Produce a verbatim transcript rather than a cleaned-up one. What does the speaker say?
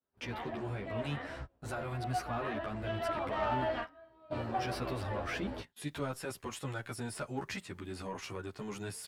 začiatku druhej vlny. Zároveň sme schválili pandemický plán. Môže sa to zhoršiť? Situácia s počtom nakazených sa určite bude zhoršovať, o tom už dnes